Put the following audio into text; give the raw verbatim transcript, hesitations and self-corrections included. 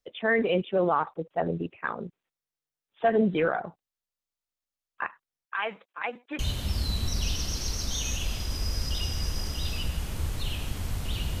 turned into a loss of seventy pounds. Seven zero. I, I, I just...